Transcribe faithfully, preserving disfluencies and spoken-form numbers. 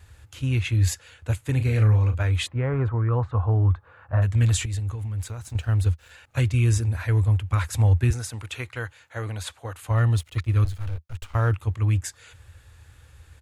key issues that Fine Gael are all about, the areas where we also hold uh, the ministries and government. So that's in terms of ideas and how we're going to back small business in particular, how we're going to support farmers, particularly those who've had a, a tired couple of weeks